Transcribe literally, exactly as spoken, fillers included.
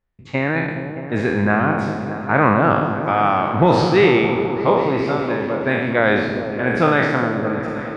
Titanic? Is it not? I don't know. Uh, we'll see. Hopefully someday, but thank you guys. And until next time, everybody.